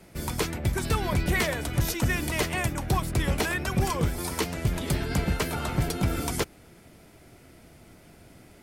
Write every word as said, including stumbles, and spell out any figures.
Cause no one cares if she's in there and the wolf's still in the woods.